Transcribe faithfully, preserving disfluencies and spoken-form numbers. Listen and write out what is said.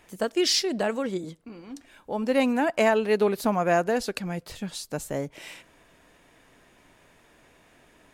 Att vi skyddar vår hy. Mm. Och om det regnar eller är dåligt sommarväder så kan man ju trösta sig